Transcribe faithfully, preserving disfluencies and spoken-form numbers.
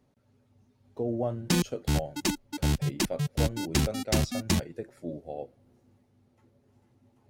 高溫、出汗及疲乏均會增加身體的負荷